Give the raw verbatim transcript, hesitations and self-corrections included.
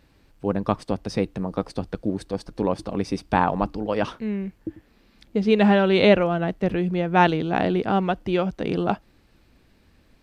vuoden kaksituhattaseitsemän kaksituhattakuusitoista tulosta oli siis pääomatuloja. Mm. Ja siinähän oli eroa näiden ryhmien välillä, eli ammattijohtajilla